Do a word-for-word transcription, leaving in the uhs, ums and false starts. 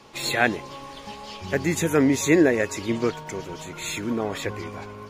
下呢，他的确是迷信了呀，这个不做做这个修那我晓得吧。